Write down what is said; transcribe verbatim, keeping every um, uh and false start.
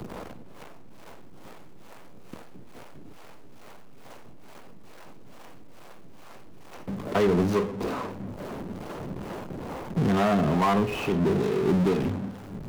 ايوه بالظبط. انا ما اعرفش الدنيا.